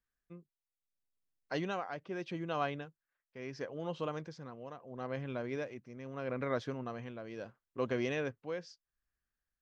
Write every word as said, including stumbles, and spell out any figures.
Mm, Hay una, es que de hecho hay una vaina que dice, uno solamente se enamora una vez en la vida y tiene una gran relación una vez en la vida. Lo que viene después